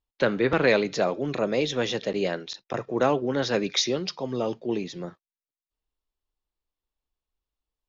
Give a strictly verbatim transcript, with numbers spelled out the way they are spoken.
També va realitzar alguns remeis vegetarians per curar algunes addiccions com l'alcoholisme.